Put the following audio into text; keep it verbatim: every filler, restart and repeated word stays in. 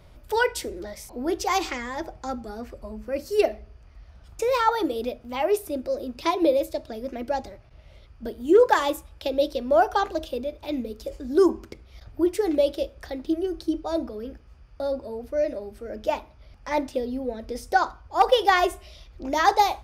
fortune list, which I have above over here. This is how I made it very simple in ten minutes to play with my brother. But you guys can make it more complicated and make it looped, which would make it continue keep on going over and over again until you want to stop. Okay guys, now that